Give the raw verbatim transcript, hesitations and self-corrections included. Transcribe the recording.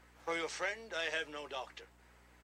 For your friend, I have no doctor.